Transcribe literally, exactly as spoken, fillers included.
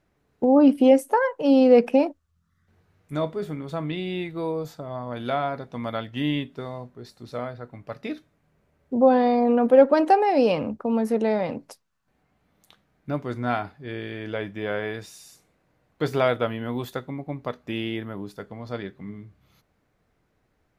Uy, ¿fiesta? ¿Y de qué? No, pues unos amigos, a bailar, a tomar alguito, pues tú sabes, a compartir. Bueno, pero cuéntame bien cómo es el evento. No, pues nada, eh, la idea es, pues la verdad a mí me gusta como compartir, me gusta como salir con,